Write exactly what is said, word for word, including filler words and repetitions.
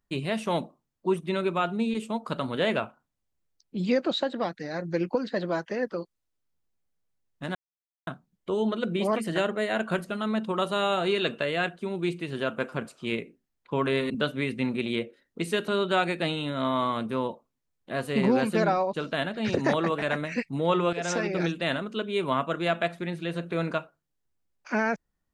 है शौक, कुछ दिनों के बाद में ये शौक खत्म हो जाएगा। ये तो सच बात है यार, बिल्कुल सच बात है ये तो। है ना। तो मतलब बीस और तीस क्या। हजार रुपये यार खर्च करना, मैं थोड़ा सा ये लगता है यार, क्यों बीस तीस हजार रुपये खर्च किए थोड़े दस बीस दिन के लिए। इससे अच्छा तो जाके कहीं अ, जो ऐसे घूम वैसे फिर आओ। चलता है ना, कहीं मॉल वगैरह में, मॉल वगैरह में भी सही तो बात। मिलते हैं ना, मतलब ये वहां पर भी आप एक्सपीरियंस ले सकते हो इनका। हाँ,